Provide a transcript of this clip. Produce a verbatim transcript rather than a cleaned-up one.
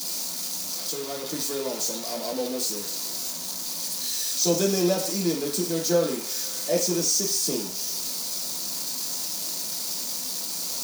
So you're not going to preach very long, so I'm, I'm, I'm almost there. So then they left Edom. They took their journey. Exodus sixteen.